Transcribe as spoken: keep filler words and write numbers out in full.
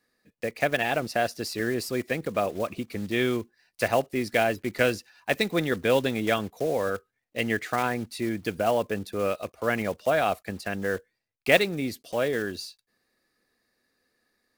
that Kevin Adams has to seriously think about what he can do to help these guys, because I think when you're building a young core and you're trying to develop into a, a perennial playoff contender, getting these players